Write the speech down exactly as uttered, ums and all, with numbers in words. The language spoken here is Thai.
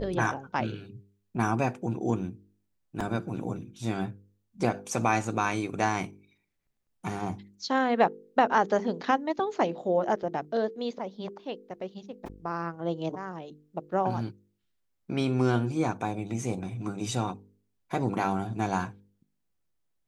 เออหนาวอยากลองไปอืมหนาวแบบอุ่นๆหนาวแบบอุ่นๆใช่ไหมแบบสบายๆอยู่ได้อ่าใช่แบบแบบอาจจะถึงขั้นไม่ต้องใส่โค้ทอาจจะแบบเออมีใส่ฮีทเทคแต่เป็นฮีทเทคแบบบางอะไรเงี้ยได้แบบรอดอืมมีเมืองที่อยากไปเป็นพิเศษไหมเมืองที่ชอบให้ผมเดานะนารา